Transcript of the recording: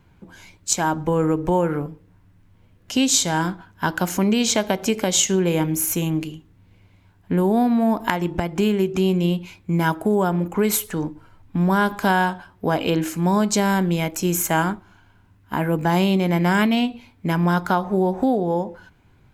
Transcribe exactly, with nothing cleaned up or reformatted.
cha Boroboro. Kisha akafundisha katika shule ya msingi. Luumu alibadili dini na kuwa Mkristo mwaka wa elfu moja mia tisa arobaini na nane na mwaka huo huo